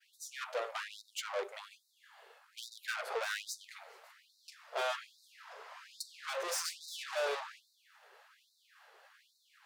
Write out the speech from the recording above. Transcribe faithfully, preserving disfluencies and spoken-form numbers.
it's not done by a teacher like me, which is kind of hilarious to me. Um, but this is, uh,